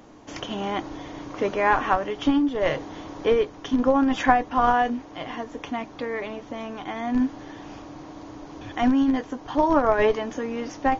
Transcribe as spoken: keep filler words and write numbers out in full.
Can't figure out how to change it. It can go on the tripod, it has a connector, anything, and I mean, it's a Polaroid, and so you expect